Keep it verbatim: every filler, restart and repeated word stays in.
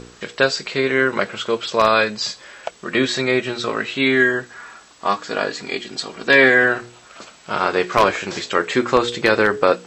We have desiccator, microscope slides, reducing agents over here, oxidizing agents over there. Uh, they probably shouldn't be stored too close together, but